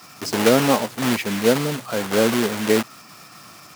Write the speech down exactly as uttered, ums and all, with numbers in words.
As a learner of English and German, I value engaging